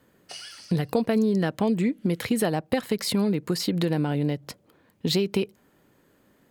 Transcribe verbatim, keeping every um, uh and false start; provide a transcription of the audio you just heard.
La compagnie La Pendue maîtrise à la perfection les possibles de la marionnette. J'ai été